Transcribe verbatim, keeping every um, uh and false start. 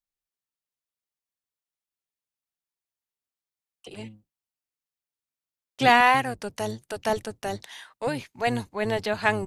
Sí. Claro, total, total, total. Uy, bueno, bueno, Johan,